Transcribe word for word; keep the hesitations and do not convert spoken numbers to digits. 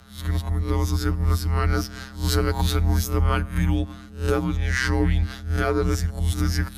que nos comentabas hace algunas semanas, o sea, la cosa no está mal, pero dado el nearshoring, dada la circunstancia actual,